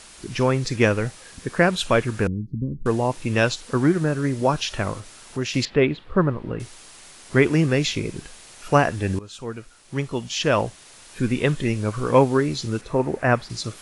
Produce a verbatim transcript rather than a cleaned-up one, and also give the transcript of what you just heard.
Joined together, the crab spider builds above her lofty nest a rudimentary watchtower, where she stays permanently, greatly emaciated, flattened into a sort of wrinkled shell through the emptying of her ovaries and the total absence of